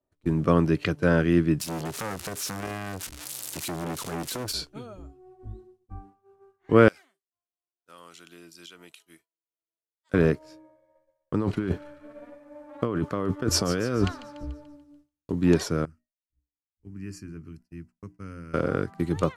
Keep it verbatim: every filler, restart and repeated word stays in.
qu'une bande de crétins arrive et dit « Il pas en fait semblant et que vous les croyez tous. » Ouais. Non, je les ai jamais crus. Alex. Moi non plus. Oh, les Power Pets sont réels. Oubliez ça. Oubliez ces abrutis. Pourquoi pas euh, quelque part